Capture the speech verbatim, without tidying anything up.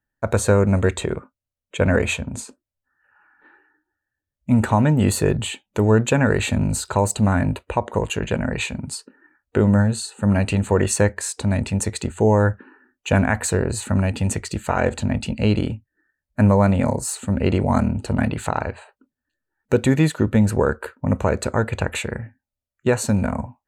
Episode number two, Generations. In common usage, the word generations calls to mind pop culture generations. Boomers from nineteen forty-six to nineteen sixty-four, Gen Xers from nineteen sixty-five to nineteen eighty, and Millennials from eighty-one to ninety-five. But do these groupings work when applied to architecture? Yes and no.